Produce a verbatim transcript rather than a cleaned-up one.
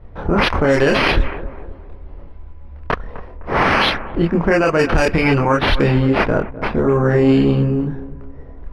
Let's clear this. You can clear that by typing in workspace, got terrain.